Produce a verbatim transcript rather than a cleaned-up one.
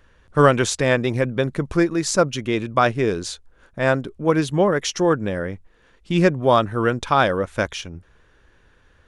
Her understanding had been completely subjugated by his, and, what is more extraordinary, he had won her entire affection.